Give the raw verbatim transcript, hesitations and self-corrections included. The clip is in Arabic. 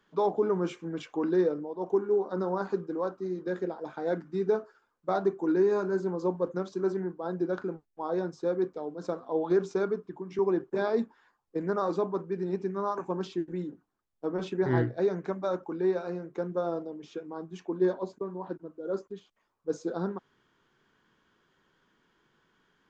الموضوع كله مش مش كلية، الموضوع كله أنا واحد دلوقتي داخل على حياة جديدة بعد الكلية، لازم أظبط نفسي، لازم يبقى عندي دخل معين ثابت أو مثلا أو غير ثابت يكون شغلي بتاعي إن أنا أظبط بيه دنيتي، إن أنا أعرف أمشي بيه أمشي بيه حاجة، أيا كان بقى الكلية، أيا كان بقى أنا مش ما عنديش كلية أصلا، واحد ما درستش، بس أهم